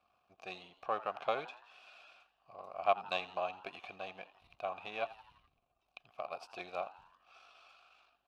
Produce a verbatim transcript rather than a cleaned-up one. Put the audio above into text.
the program code. I haven't named mine, but you can name it down here. In fact, let's do that.